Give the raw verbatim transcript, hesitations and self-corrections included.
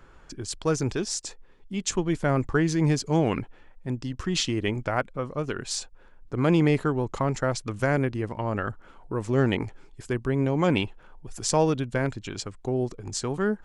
is pleasantest, each will be found praising his own and depreciating that of others. The money-maker will contrast the vanity of honor or of learning, if they bring no money, with the solid advantages of gold and silver,